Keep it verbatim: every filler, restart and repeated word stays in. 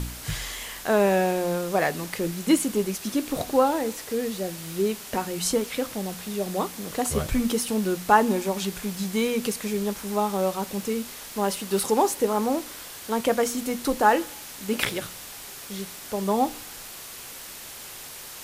Euh, voilà, donc euh, l'idée c'était d'expliquer pourquoi est-ce que j'avais pas réussi à écrire pendant plusieurs mois. Donc là c'est ouais. plus une question de panne, genre j'ai plus d'idées, qu'est-ce que je vais bien pouvoir euh, raconter dans la suite de ce roman. C'était vraiment l'incapacité totale d'écrire. J'ai pendant